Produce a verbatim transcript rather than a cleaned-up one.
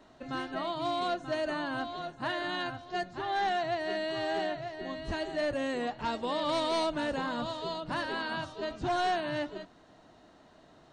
مناظرم حق توه، منتظر اوامرم حق توه.